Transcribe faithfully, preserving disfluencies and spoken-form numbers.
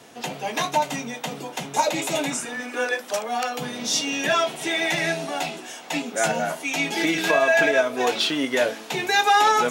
FIFA player about three girls.